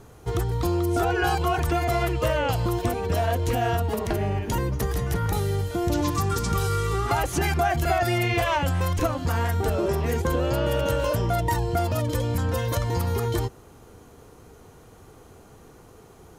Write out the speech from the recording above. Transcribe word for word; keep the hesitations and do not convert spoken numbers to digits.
Solo por tu culpa, ingrata mujer. Hace cuatro días tomando esto.